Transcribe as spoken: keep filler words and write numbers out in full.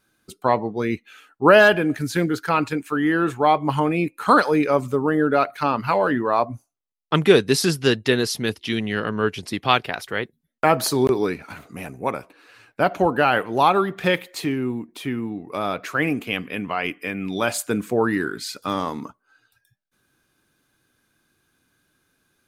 probably read and consumed his content for years. Rob Mahoney, currently of the ringer dot com. How are you, Rob? I'm good. This is the Dennis Smith Junior emergency podcast, right? Absolutely. Man, what a that poor guy. Lottery pick to to uh, training camp invite in less than four years. Um,